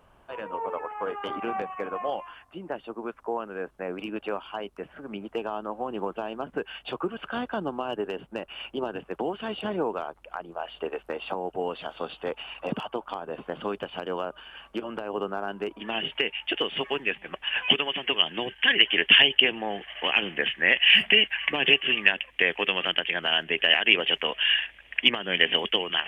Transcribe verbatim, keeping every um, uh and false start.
サイレンの音が聞こえているんですけれども、神代植物公園のですね、入り口を入ってすぐ右手側の方にございます植物会館の前でですね、今ですね、防災車両がありましてですね、消防車、そしてえパトカーですね、そういった車両がよんだいほど並んでいまして、ちょっとそこにですね、ま、子供さんとかが乗ったりできる体験もあるんですね。で、まあ、列になって子供さんたちが並んでいたり、あるいはちょっと今のようにですね、音を鳴